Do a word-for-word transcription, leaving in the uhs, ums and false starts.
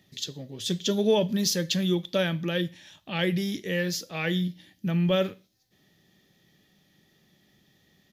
शिक्षकों को शिक्षकों को अपनी शैक्षणिक योग्यता, employ I D, S I number